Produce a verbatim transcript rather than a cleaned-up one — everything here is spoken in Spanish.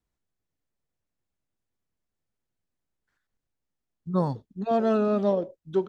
No, no, no, no, no. Yo